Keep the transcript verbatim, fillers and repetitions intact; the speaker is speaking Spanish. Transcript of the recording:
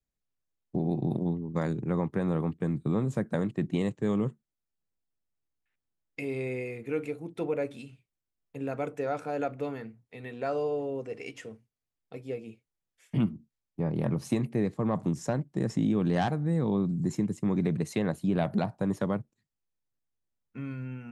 Uh, vale, lo comprendo, lo comprendo. ¿Dónde exactamente tiene este dolor? Eh, creo que justo por aquí, en la parte baja del abdomen, en el lado derecho. Aquí, aquí. Ya, ya, ¿lo siente de forma punzante, así, o le arde, o le siente así como que le presiona, así que le aplastan esa parte?